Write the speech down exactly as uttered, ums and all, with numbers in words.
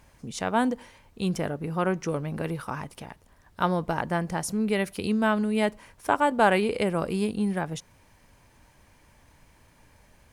میشوند، این تراپی ها را جرم‌انگاری خواهد کرد. اما بعداً تصمیم گرفت که این ممنوعیت فقط برای ارائه این روش